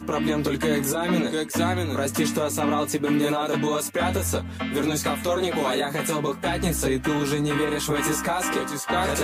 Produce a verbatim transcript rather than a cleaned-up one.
Проблем только экзамены, экзамены. Прости, что я соврал тебе, мне надо было спрятаться. Вернусь ко вторнику, а я хотел бы к пятнице. И ты уже не веришь в эти сказки, эти сказки.